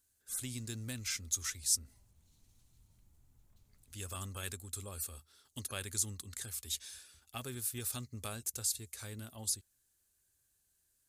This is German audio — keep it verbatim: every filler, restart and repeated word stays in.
fliehenden Menschen zu schießen. Wir waren beide gute Läufer und beide gesund und kräftig, aber wir fanden bald, dass wir keine Aussicht